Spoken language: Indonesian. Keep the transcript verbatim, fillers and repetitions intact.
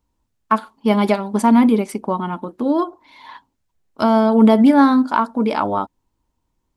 Ak yang ngajak aku ke sana direksi keuangan aku tuh eh, udah bilang ke aku di awal